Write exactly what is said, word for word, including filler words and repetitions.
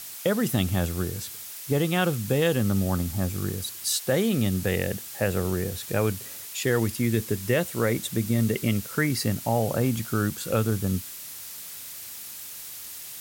Everything has risk. Getting out of bed in the morning has risk. Staying in bed has a risk. I would share with you that the death rates begin to increase in all age groups other than